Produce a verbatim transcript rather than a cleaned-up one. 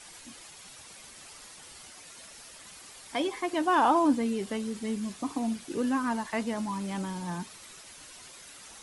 أي حاجة بقى آه زي زي زي ما دماغهم بيقول لها على حاجة معينة.